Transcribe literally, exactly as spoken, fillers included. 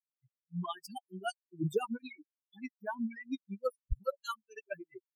माझ्या अंगात ऊर्जा भरली आणि त्यामुळे मी दिवसभर काम करत राहिले.